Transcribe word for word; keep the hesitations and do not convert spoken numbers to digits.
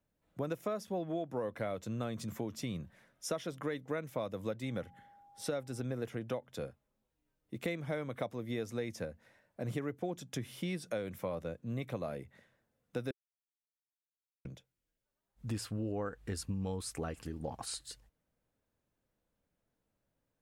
When the First World War broke out in nineteen fourteen, Sasha's great-grandfather, Vladimir, served as a military doctor. He came home a couple of years later, and he reported to his own father, Nikolai, that the this war is most likely lost.